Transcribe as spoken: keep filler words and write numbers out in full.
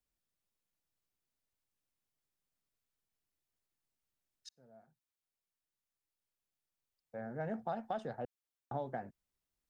是的，对，感觉滑滑雪还，然后感